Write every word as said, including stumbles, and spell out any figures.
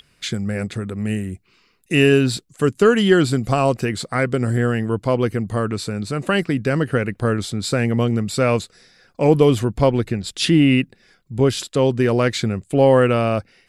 mantra to me is for thirty years in politics, I've been hearing Republican partisans and frankly Democratic partisans saying among themselves, oh, those Republicans cheat. Bush stole the election in Florida.